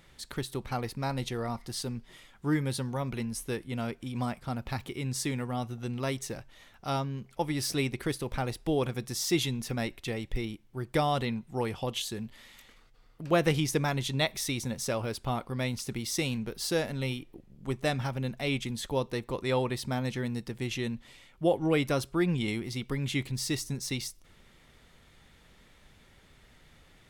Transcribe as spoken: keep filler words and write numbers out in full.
Crystal Palace manager after some rumours and rumblings that, you know, he might kind of pack it in sooner rather than later. Um, obviously, the Crystal Palace board have a decision to make, J P, regarding Roy Hodgson. Whether he's the manager next season at Selhurst Park remains to be seen, but certainly with them having an ageing squad, they've got the oldest manager in the division. What Roy does bring you is he brings you consistency